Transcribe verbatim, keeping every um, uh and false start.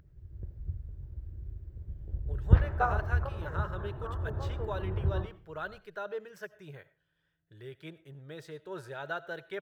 उन्होंने कहा था कि यहाँ हमें कुछ अच्छी क्वालिटी वाली पुरानी किताबें मिल सकती हैं, लेकिन इनमें से तो ज़्यादातर के